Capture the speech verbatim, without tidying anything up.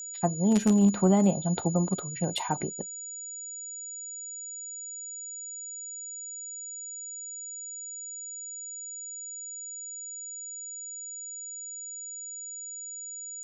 好的，那就说明涂在脸上涂跟不涂是有差别的。